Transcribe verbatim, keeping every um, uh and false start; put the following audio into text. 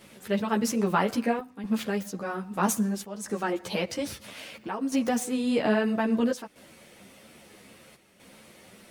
vielleicht noch ein bisschen gewaltiger, manchmal vielleicht sogar im wahrsten Sinne des Wortes gewalttätig. Glauben Sie, dass Sie ähm, beim Bundesverfassungsgericht